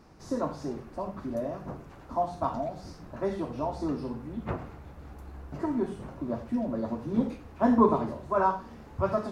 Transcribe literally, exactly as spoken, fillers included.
C'est lancé, temps oculaire, transparence, résurgence, et aujourd'hui, curieuse couverture, on va y revenir, Rainbow Variance. Voilà, présentation.